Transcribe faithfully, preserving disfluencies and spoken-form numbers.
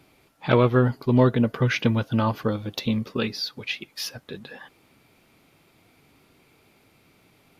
However, Glamorgan approached him with an offer of a team place, which he accepted.